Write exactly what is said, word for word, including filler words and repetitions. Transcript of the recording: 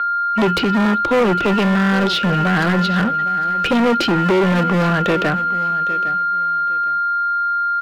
Jotic mapol pe gimaro cungo baraca pien ni tic bedo madwong adada.